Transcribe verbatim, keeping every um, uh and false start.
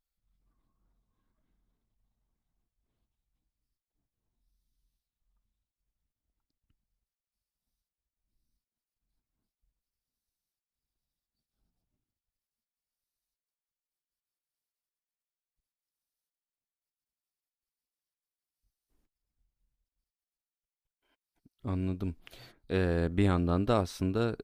Anladım. Eee, bir yandan da aslında